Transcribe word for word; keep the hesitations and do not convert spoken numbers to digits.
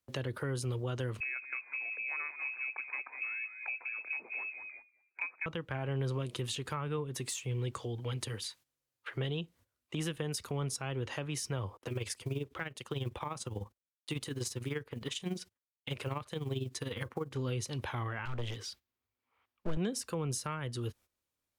that occurs in the weather. Weather pattern is what gives Chicago its extremely cold winters. For many, these events coincide with heavy snow that makes commute practically impossible due to the severe conditions and can often lead to airport delays and power outages. When this coincides with